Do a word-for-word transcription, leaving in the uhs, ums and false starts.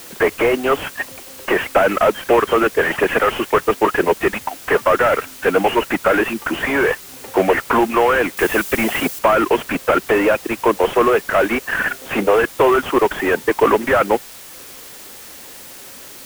pequeños que están a puertas de tener que cerrar sus puertas porque no tienen que pagar. Tenemos hospitales inclusive, como el Club Noel, que es el principal hospital pediátrico no solo de Cali, sino de todo el suroccidente colombiano,